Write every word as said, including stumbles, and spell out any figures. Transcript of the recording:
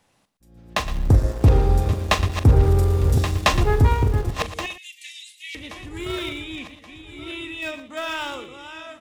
Three medium brown.